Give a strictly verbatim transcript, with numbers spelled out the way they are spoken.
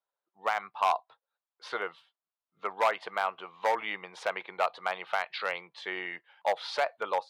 ramp up sort of the right amount of volume in semiconductor manufacturing to offset the loss